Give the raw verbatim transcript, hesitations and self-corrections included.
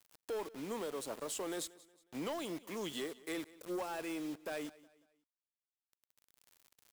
por numerosas razones, no incluye el cuarenta y